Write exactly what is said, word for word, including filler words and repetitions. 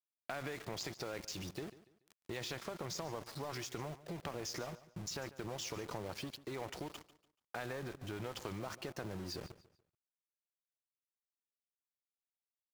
avec mon secteur d'activité. Et à chaque fois, comme ça, on va pouvoir justement comparer cela directement sur l'écran graphique et entre autres à l'aide de notre Market Analyzer.